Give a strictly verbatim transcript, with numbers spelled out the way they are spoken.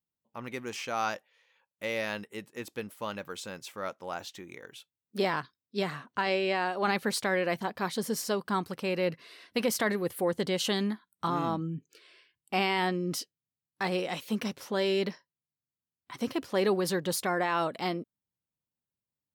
I'm gonna give it a shot, and it it's been fun ever since throughout the last two years. Yeah. Yeah, I uh, when I first started, I thought, gosh, this is so complicated. I think I started with fourth edition, um, mm. and I, I think I played, I think I played a wizard to start out, and